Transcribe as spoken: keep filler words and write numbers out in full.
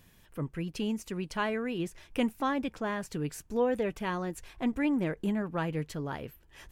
From preteens to retirees can find a class to explore their talents and bring their inner writer to life.